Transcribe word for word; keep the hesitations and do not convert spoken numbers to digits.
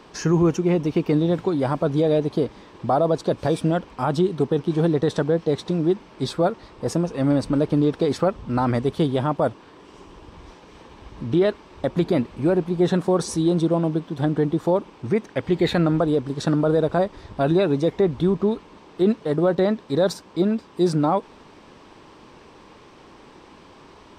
शुरू हो चुके हैं। देखिए कैंडिडेट को यहाँ पर दिया गया देखिए बारह बज के अट्ठाईस मिनट आज ही दोपहर की जो है latest update texting with Ishwar SMS MMS मतलब कैंडिडेट का ईश्वर नाम है। देखिए यहाँ पर dear applicant your application for C N zero one two thousand twenty four with application number, ये एप्लीकेशन नंबर दे रखा है, earlier rejected due to in advertent errors in is now